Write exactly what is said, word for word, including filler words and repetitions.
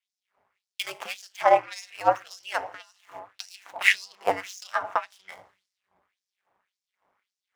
In the case of Telegram, it was only a bluff, but if true, it was so unfortunate.